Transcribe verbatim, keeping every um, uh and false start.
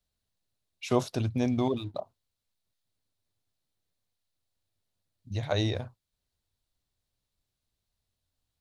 شفت الاتنين دول؟ دي حقيقة.